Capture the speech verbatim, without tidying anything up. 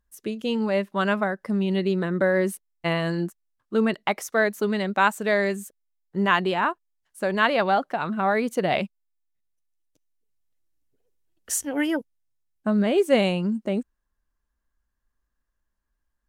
speaking with one of our community members and Lumen experts, Lumen ambassadors, Nadia. So Nadia, welcome. How are you today? How are you? Amazing. Thanks.